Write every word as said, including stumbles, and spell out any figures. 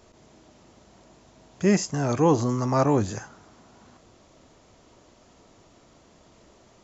песня роза на морозе